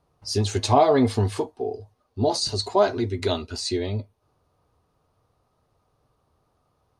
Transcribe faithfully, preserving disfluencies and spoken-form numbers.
Since retiring from football, Moss has quietly begun pursuing